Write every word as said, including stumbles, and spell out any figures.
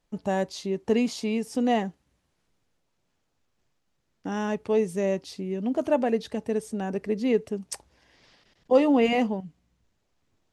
Tá, tia. Triste isso, né? Ai, pois é, tia. Eu nunca trabalhei de carteira assinada, acredita? Foi um erro.